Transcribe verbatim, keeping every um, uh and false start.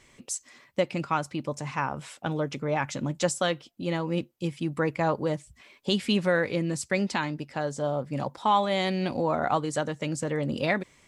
that can cause people to have an allergic reaction. Like, just like, you know, if you break out with hay fever in the springtime because of, you know, pollen or all these other things that are in the air,